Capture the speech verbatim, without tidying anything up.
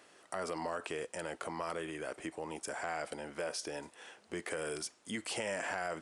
as a market and a commodity that people need to have and invest in, because you can't have